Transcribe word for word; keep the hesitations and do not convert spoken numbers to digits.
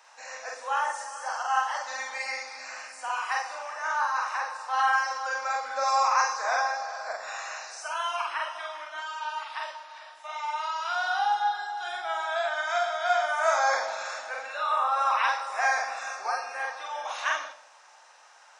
فواز الزهراء ادري بيك صاحت وناحت فاطمه بلوعتها صاحت وناحت فاطمه بلوعتها ولدوا محمد